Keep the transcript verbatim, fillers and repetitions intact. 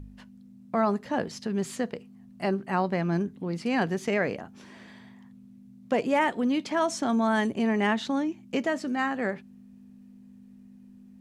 are on the coast of Mississippi and Alabama and Louisiana, this area. But yet, when you tell someone internationally, it doesn't matter